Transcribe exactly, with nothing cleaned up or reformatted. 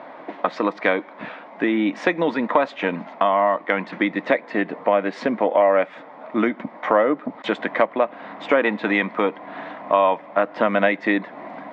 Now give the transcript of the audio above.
oscilloscope, the signals in question are going to be detected by this simple R F loop probe, just a coupler, straight into the input of a terminated